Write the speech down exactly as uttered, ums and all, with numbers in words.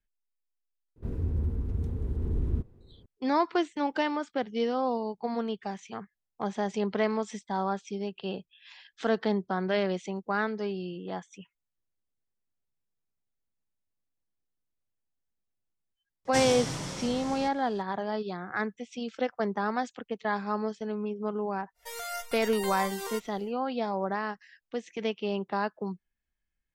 No, pues nunca hemos perdido comunicación. O sea, siempre hemos estado así de que frecuentando de vez en cuando y así. Pues sí, muy a la larga ya. Antes sí frecuentaba más porque trabajábamos en el mismo lugar, pero igual se salió y ahora pues que de que en cada